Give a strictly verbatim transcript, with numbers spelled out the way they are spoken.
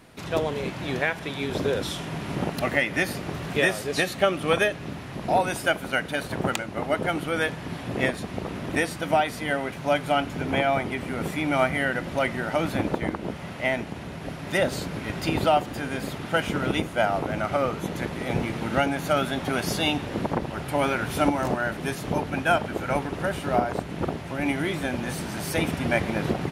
Tell them you, you have to use this. Okay, this, yeah, this, this this comes with it. All this stuff is our test equipment, but what comes with it is this device here, which plugs onto the male and gives you a female here to plug your hose into, and this, it tees off to this pressure relief valve and a hose, to, and you would run this hose into a sink or toilet or somewhere where if this opened up, if it overpressurized for any reason, this is a safety mechanism.